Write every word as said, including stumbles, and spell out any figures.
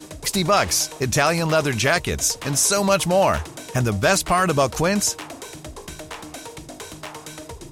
sixty bucks, Italian leather jackets, and so much more. And the best part about Quince?